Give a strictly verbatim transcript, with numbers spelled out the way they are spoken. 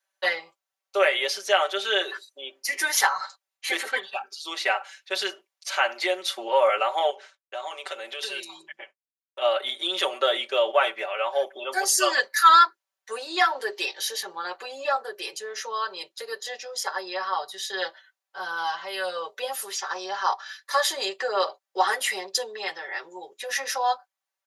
对对，也是这样，就是你蜘蛛侠，蜘蛛侠，蜘蛛侠就是铲奸除恶，然后然后你可能就是呃以英雄的一个外表，然后别人不知道。但是他不一样的点是什么呢？不一样的点就是说，你这个蜘蛛侠也好，就是呃还有蝙蝠侠也好，他是一个完全正面的人物，就是说